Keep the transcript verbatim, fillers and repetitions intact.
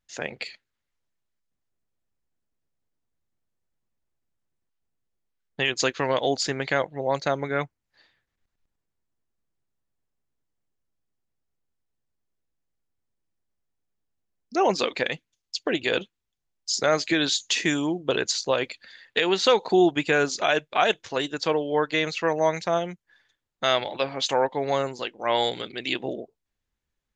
think. Maybe it's like from an old Steam account from a long time ago. That one's okay. It's pretty good. It's not as good as two, but it's like it was so cool because I I had played the Total War games for a long time. Um, all the historical ones like Rome and medieval